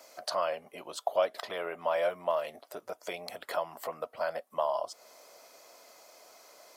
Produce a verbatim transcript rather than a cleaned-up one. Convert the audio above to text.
At the time, it was quite clear in my own mind that the thing had come from the planet Mars.